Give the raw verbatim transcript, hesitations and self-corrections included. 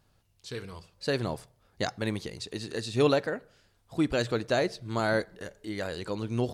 zeven komma vijf. zeven komma vijf. Ja, ben ik met je eens. Het is, het is heel lekker. Goede prijs-kwaliteit. Maar ja, je kan natuurlijk nog